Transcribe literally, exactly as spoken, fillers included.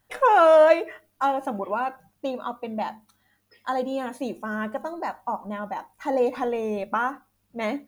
เคย เออ สมมุติว่าธีมเอาเป็นแบบ อะไรดีอะ สีฟ้าก็ต้องแบบออกแนวแบบทะเล ๆ เปล่า? ไหม?